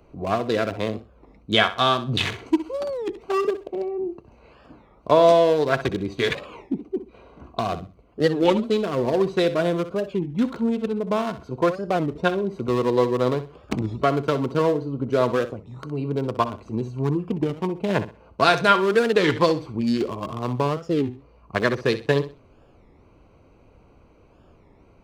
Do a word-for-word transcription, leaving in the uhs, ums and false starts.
wildly out of hand. Yeah, um, out of hand. Oh, that's a good Easter. um, then one thing I'll always say about Hammer Collection, you can leave it in the box. Of course, it's by Mattel, so the little logo down there. This is by Mattel. Mattel always does a good job where it's like, you can leave it in the box, and this is one you can definitely can. But that's not what we're doing today, folks. We are unboxing. I gotta say, thank